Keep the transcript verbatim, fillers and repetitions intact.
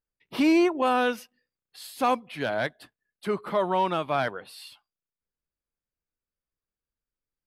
He was subject to coronavirus.